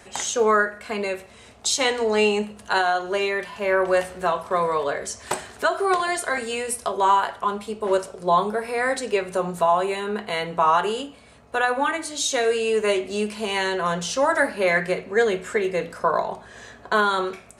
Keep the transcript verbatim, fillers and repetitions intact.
short kind of chin length uh, layered hair with Velcro rollers. Velcro rollers are used a lot on people with longer hair to give them volume and body, but I wanted to show you that you can, on shorter hair, get really pretty good curl. Um,